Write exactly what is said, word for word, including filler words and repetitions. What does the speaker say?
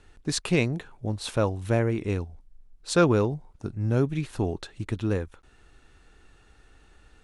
This king once fell very ill, so ill that nobody thought he could live.